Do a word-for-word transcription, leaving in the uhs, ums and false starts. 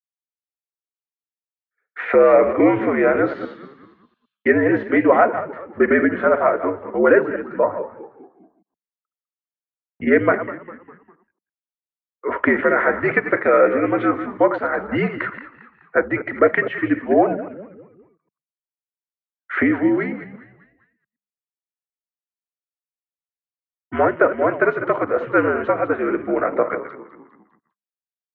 فجون سوريانوس ينقل بيده عقد بيده سنه في عقده، هو لازم يطلع يا اما. اوكي، فانا هديك انت كجنرال مانجر في البوكس، هديك هديك باكج في البون، في فوي. ما انت ما انت لازم تاخد اساسا من مساحه حد غير البون اعتقد.